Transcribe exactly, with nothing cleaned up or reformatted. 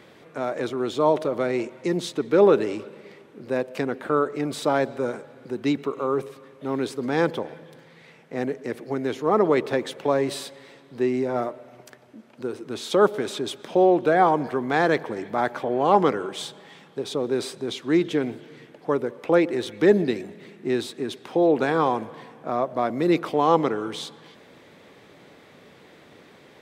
uh, as a result of a instability that can occur inside the, the deeper earth known as the mantle. And if when this runaway takes place, the, uh, the, the surface is pulled down dramatically by kilometers. So this, this region where the plate is bending is, is pulled down uh, by many kilometers